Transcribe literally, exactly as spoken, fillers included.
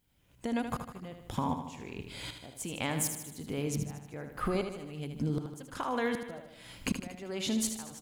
Then a coconut palm tree. That's the answer to today's backyard quiz, and we had lots of callers, but congratulations, Alice